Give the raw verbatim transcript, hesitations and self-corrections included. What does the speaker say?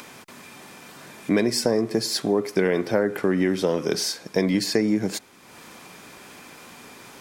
Many scientists work their entire careers on this, and you say you have